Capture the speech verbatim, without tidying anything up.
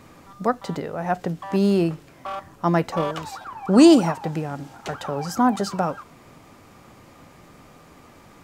work to do. I have to be on my toes. We have to be on our toes. It's not just about